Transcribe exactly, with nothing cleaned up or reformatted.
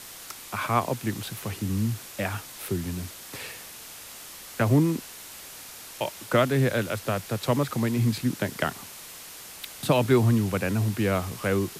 aha-oplevelse for hende er følgende. Da hun gør det her, altså da, da Thomas kommer ind i hendes liv dengang, så oplever hun jo, hvordan hun bliver revet